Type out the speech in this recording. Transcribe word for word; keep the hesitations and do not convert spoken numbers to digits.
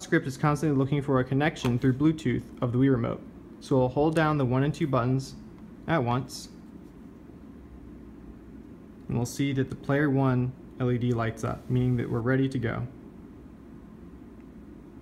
Script is constantly looking for a connection through Bluetooth of the Wii Remote. So we'll hold down the one and two buttons at once, and we'll see that the player one L E D lights up, meaning that we're ready to go.